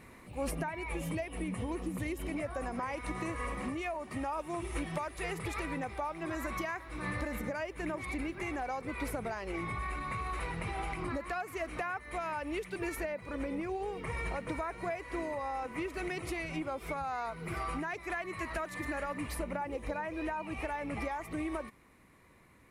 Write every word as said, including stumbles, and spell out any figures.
Останете слепи и глухи за исканията на майките, ние отново и по-често ще ви напомняме за тях през сградите на общините и Народното събрание. На този етап а, нищо не се е променило. А, това, което а, виждаме, че и в най-крайните точки в Народното събрание, крайно ляво и крайно дясно, има